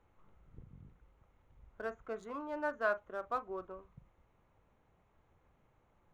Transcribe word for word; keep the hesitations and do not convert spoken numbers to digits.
расскажи мне на завтра погоду